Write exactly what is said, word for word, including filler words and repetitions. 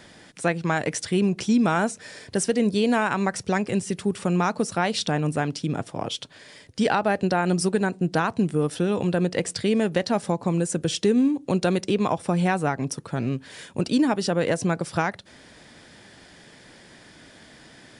sage ich mal, extremen Klimas. Das wird in Jena am Max-Planck-Institut von Markus Reichstein und seinem Team erforscht. Die arbeiten da an einem sogenannten Datenwürfel, um damit extreme Wettervorkommnisse bestimmen und damit eben auch vorhersagen zu können. Und ihn habe ich aber erstmal gefragt,